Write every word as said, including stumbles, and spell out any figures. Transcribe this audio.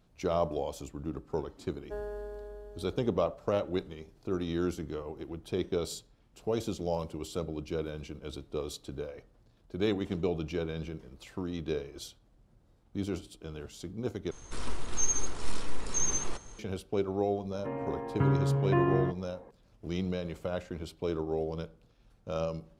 job losses were due to productivity. As I think about Pratt Whitney thirty years ago, it would take us twice as long to assemble a jet engine as it does today. Today we can build a jet engine in three days. These are, and they're significant. Has played a role in that, productivity has played a role in that, lean manufacturing has played a role in it. Um,